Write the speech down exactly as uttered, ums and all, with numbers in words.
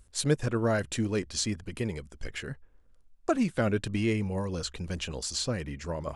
Smith had arrived too late to see the beginning of the picture, but he found it to be a more or less conventional society drama.